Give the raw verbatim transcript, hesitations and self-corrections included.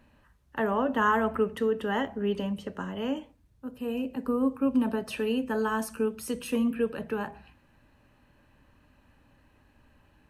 Aro da group two to reading pipare. Okay, I go group number three, the last group, citrine group at